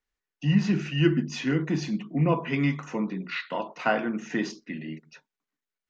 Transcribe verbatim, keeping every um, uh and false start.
Diese vier Bezirke sind unabhängig von den Stadtteilen festgelegt.